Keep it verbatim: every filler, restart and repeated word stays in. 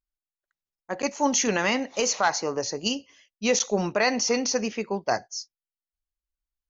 Aquest funcionament és fàcil de seguir i es comprèn sense dificultats.